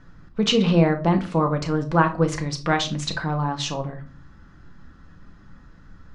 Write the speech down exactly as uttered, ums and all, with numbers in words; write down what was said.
Richard Hare bent forward till his black whiskers brushed Mister Carlyle's shoulder.